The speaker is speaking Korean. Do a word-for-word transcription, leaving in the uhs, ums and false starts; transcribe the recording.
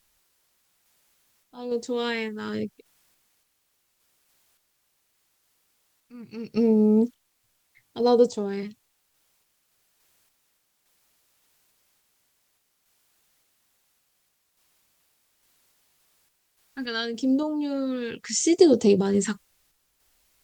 아, 이거 좋아해. 나 이렇게. 음, 음, 음. 아, 나도 좋아해. 그러니까 나는 김동률 그 씨디도 되게 많이 샀고.